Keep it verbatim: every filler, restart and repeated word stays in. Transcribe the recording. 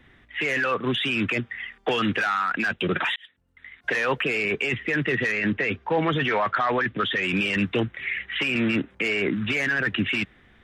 Cielo Rusinque contra Naturgas. Creo que este antecedente de cómo se llevó a cabo el procedimiento sin eh, lleno de requisitos